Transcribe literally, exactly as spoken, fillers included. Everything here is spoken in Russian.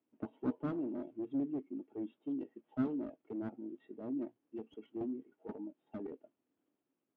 Расхлопамина незамедлительно провести неофициальное пленарное заседание для обсуждения реформы Совета.